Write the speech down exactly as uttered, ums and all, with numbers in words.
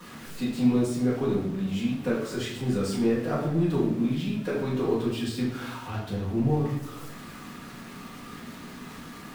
tímhle s tím jako neublíží, tak se všichni zasmějete a pokud to ublíží, tak oni to otočí s tím, ale to je humor.